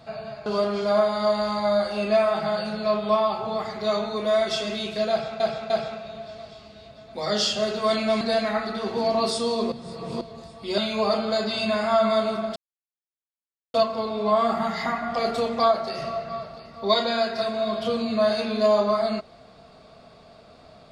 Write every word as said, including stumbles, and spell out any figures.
وأن لا إله إلا الله وحده لا شريك له وأشهد أن محمدًا عبده ورسوله يا أيها الذين آمنوا اتقوا الله حق تقاته ولا تموتن إلا وأنتم